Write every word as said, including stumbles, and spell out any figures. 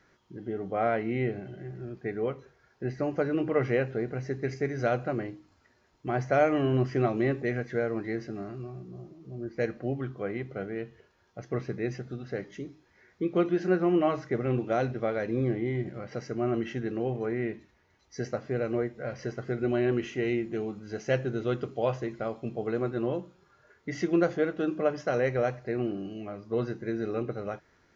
de Birubá aí no interior, eles estão fazendo um projeto aí para ser terceirizado também. Mas está no, no finalmente, aí já tiveram audiência no, no, no Ministério Público aí para ver as procedências, tudo certinho. Enquanto isso, nós vamos nós quebrando o galho devagarinho aí. Essa semana mexi de novo aí, sexta-feira à noite, sexta-feira de manhã mexi aí, deu dezessete, dezoito postes aí que estavam com problema de novo. E segunda-feira eu tô indo para a Vista Alegre lá, que tem um, umas doze, treze lâmpadas lá.